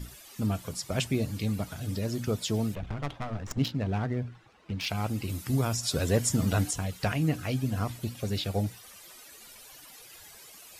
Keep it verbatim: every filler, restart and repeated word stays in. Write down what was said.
Nochmal kurz Beispiel, in, dem, in der Situation, der Fahrradfahrer ist nicht in der Lage, den Schaden, den du hast, zu ersetzen und dann zahlt deine eigene Haftpflichtversicherung